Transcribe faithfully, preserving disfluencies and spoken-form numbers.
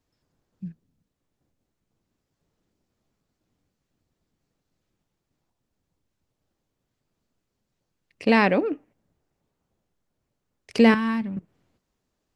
음. Claro, claro.